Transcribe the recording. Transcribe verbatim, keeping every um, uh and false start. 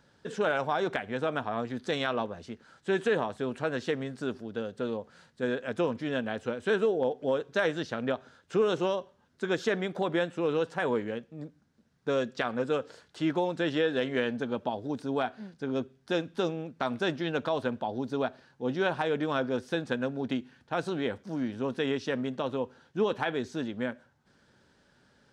出来的话，又感觉上面好像去镇压老百姓，所以最好是用穿着宪兵制服的这种这呃这种军人来出来。所以说我我再一次强调，除了说这个宪兵扩编，除了说蔡委员的讲的这提供这些人员这个保护之外，嗯、这个政政党政军的高层保护之外，我觉得还有另外一个深层的目的，他是不是也赋予说这些宪兵到时候如果台北市里面